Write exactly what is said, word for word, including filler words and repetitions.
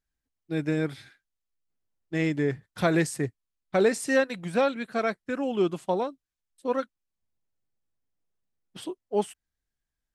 Ne denir? Neydi? Kalesi. Kalesi yani güzel bir karakteri oluyordu falan. Sonra so- o